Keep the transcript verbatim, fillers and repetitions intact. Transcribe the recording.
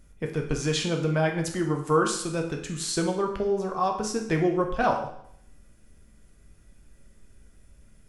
If the position of the magnets be reversed so that the two similar poles are opposite, they will repel.